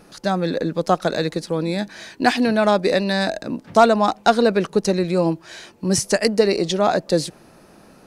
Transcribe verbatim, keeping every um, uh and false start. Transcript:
استخدام البطاقة الإلكترونية. نحن نرى بأن طالما أغلب الكتل اليوم مستعدة لإجراء التزوير